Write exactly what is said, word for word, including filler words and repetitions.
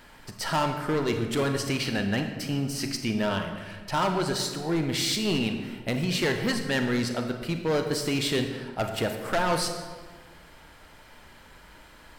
to Tom Curley, who joined the station in nineteen sixty-nine. Tom was a story machine, and he shared his memories of the people at the station, of Jeff Krause,